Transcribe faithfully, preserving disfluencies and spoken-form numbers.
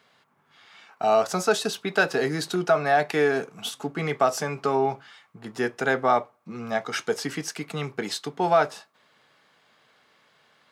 A chcem sa ešte spýtať, existujú tam nejaké skupiny pacientov, kde treba nejako špecificky k ním pristupovať?